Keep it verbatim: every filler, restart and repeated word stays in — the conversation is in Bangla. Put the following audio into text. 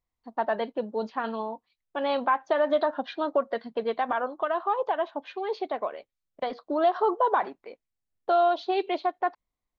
থাকা, তাদেরকে বোঝানো। মানে বাচ্চারা যেটা সবসময় করতে থাকে, যেটা বারণ করা হয় তারা সবসময় সেটা করে, সেটা স্কুলে হোক বা বাড়িতে। তো সেই প্রেশারটা